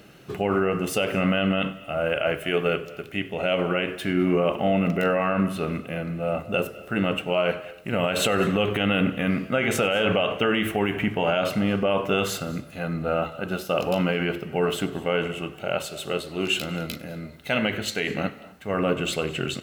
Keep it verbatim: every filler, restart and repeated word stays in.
Supporter of the Second Amendment. I, I feel that the people have a right to uh, own and bear arms, and, and uh, that's pretty much why, you know, I started looking, and, and like I said, I had about thirty, forty people ask me about this, and, and uh, I just thought, well, maybe if the Board of Supervisors would pass this resolution and, and kind of make a statement to our legislatures